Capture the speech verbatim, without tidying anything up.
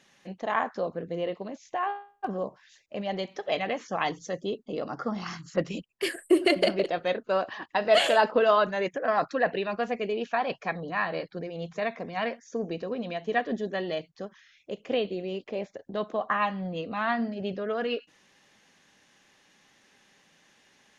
entrato per vedere come stavo e mi ha detto, bene, adesso alzati. E io, ma come alzati? Mi avete aperto, aperto la colonna, ha detto, no, no, tu la prima cosa che devi fare è camminare, tu devi iniziare a camminare subito. Quindi mi ha tirato giù dal letto e credimi che st- dopo anni, ma anni di dolori